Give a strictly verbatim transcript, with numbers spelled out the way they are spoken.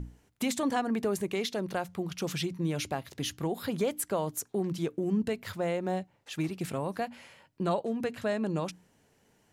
Diese Stunde haben wir mit unseren Gästen im Treffpunkt schon verschiedene Aspekte besprochen. Jetzt geht es um die unbequemen, schwierigen Fragen. Noch unbequemer, noch